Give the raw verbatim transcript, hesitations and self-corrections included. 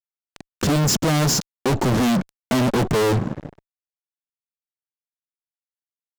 Cleansplash, Oak Creek, and Opal.